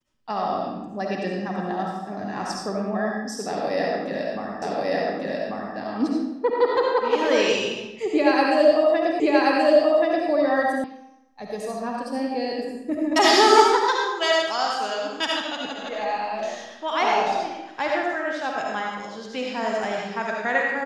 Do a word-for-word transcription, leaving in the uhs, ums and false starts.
um, like it didn't have enough, and then ask for more, so that way I would get it marked. That way I would get it marked down. Really? Yeah, I'd be like, oh, kind of. Yeah, I'd be like, oh, kind of four yards. I guess I'll have to take it. That's awesome. Yeah. Well, I actually I prefer to shop at Michael's just because I have a credit card